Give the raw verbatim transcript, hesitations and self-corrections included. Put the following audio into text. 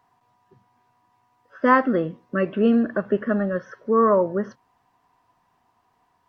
Sadly, my dream of becoming a squirrel whispered.